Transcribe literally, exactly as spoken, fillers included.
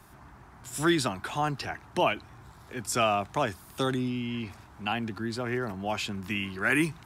freeze on contact, but it's uh, probably thirty-nine degrees out here, and I'm washing the, ready?